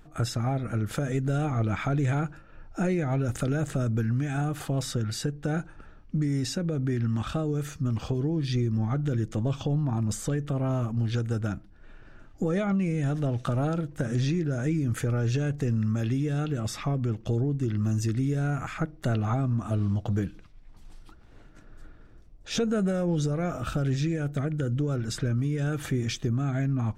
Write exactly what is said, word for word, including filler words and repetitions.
أسعار الفائدة على حالها، أي على ثلاثة بالمئة فاصل ستة، بسبب المخاوف من خروج معدل التضخم عن السيطرة مجددا. ويعني هذا القرار تأجيل أي انفراجات مالية لأصحاب القروض المنزلية حتى العام المقبل. شدد وزراء خارجية عدة دول إسلامية في اجتماع